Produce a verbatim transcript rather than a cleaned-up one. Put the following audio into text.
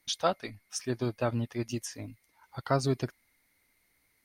Штаты, следуя давней традиции, оказывают